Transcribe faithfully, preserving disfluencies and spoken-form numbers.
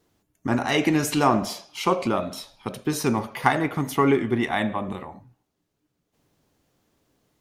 Mein eigenes Land, Schottland, hat bisher noch keine Kontrolle über die Einwanderung.